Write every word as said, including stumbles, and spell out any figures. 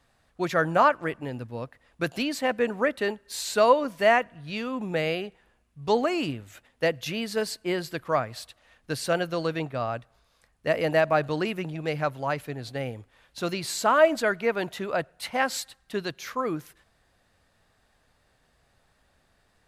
which are not written in the book, but these have been written so that you may believe that Jesus is the Christ, the Son of the living God, that, and that by believing you may have life in his name. So these signs are given to attest to the truth